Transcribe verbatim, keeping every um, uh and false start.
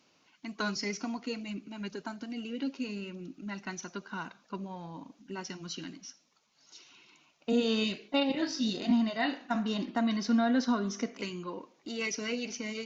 Entonces, como que me, me meto tanto en el libro que me alcanza a tocar como las emociones. Eh, pero sí, en general también, también es uno de los hobbies que tengo. Y eso de irse